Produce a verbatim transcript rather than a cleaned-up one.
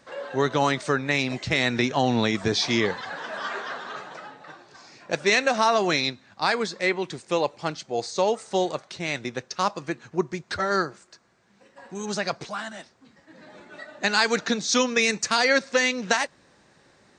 We're going for name candy only this year. At the end of Halloween, I was able to fill a punch bowl so full of candy, the top of it would be curved. It was like a planet. And I would consume the entire thing that